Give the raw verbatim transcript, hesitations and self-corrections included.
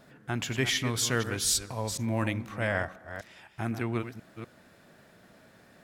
and traditional service of morning prayer. And there will